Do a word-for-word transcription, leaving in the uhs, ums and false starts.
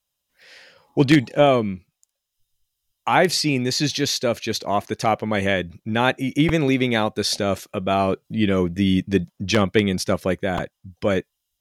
Well, dude, um, I've seen, this is just stuff just off the top of my head, not e- even leaving out the stuff about, you know, the, the jumping and stuff like that. But